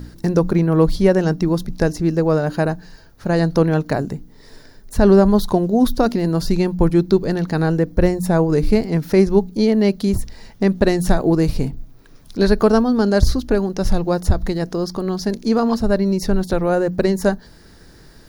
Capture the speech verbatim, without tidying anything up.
endocrinología del antiguo Hospital Civil de Guadalajara, Fray Antonio Alcalde. Saludamos con gusto a quienes nos siguen por YouTube en el canal de Prensa U D G, en Facebook y en X en Prensa U D G. Les recordamos mandar sus preguntas al WhatsApp que ya todos conocen y vamos a dar inicio a nuestra rueda de prensa